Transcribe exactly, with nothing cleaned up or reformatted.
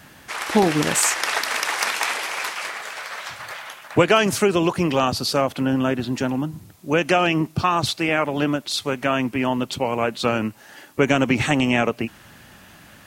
Paulus. We're going through the looking glass this afternoon, ladies and gentlemen. We're going past the outer limits. We're going beyond the twilight zone. We're going to be hanging out at the